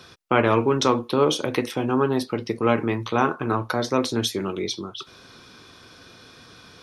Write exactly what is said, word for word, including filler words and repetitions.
Per a alguns autors, aquest fenomen és particularment clar en el cas dels nacionalismes.